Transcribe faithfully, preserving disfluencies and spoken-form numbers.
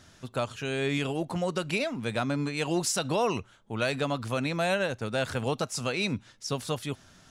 כך שיראו כמו דגים, וגם הם יראו סגול. אולי גם הגוונים האלה, אתה יודע, חברות הצבעים, סוף סוף יוכלו